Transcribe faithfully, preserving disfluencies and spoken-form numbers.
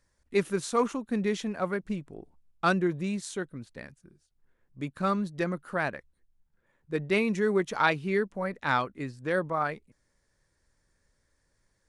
If the social condition of a people under these circumstances becomes democratic, the danger which I here point out is thereby